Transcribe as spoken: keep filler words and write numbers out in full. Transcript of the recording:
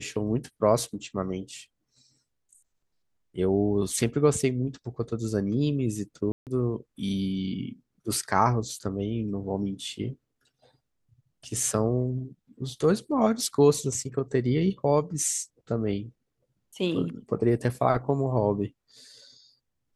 deixou muito próximo ultimamente. Eu sempre gostei muito por conta dos animes e tudo, e dos carros também, não vou mentir, que são os dois maiores gostos assim que eu teria e hobbies também. Pod- Sim. Poderia até falar como hobby.